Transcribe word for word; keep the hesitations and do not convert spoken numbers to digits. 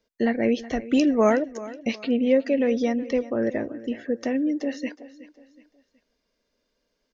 La revista Billboard escribió que el oyente podrá disfrutar mientras escucha.